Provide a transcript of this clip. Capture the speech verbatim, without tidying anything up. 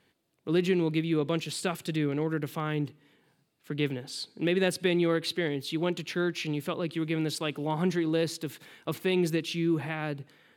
Religion will give you a bunch of stuff to do in order to find forgiveness. And maybe that's been your experience. You went to church and you felt like you were given this like laundry list of, of things that you had